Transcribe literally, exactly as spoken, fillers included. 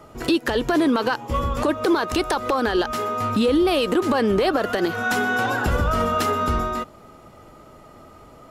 ಈ ಕಲ್ಪನನ್ ಮಗ ಕೊಟ್ಟು ಮಾತ್ಗೆ ತಪ್ಪವನಲ್ಲ, ಎಲ್ಲೇ ಇದ್ರೂ ಬಂದೇ ಬರ್ತಾನೆ.